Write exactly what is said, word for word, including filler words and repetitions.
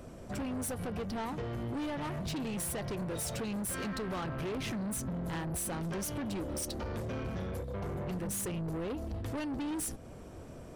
Strings of a guitar, we are actually setting the strings into vibrations and sound is produced. In the same way, when these